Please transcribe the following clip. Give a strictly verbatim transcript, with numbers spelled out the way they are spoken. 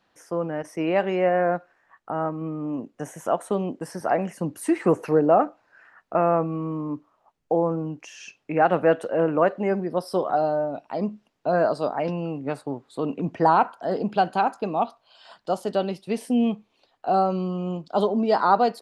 So 'ne Serie, ähm, das ist auch so 'n das ist eigentlich so 'n Psychothriller. Ähm, und ja, da wird, äh, Leuten irgendwie was so, äh, ein äh, also ein ja, so so 'n Implat äh, Implantat gemacht, dass sie dann nicht wissen ähm, also um ihr Arbeits